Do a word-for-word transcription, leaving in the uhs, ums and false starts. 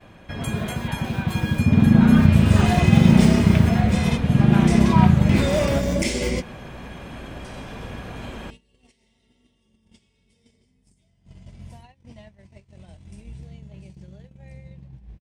I've never picked them up. Usually they get delivered.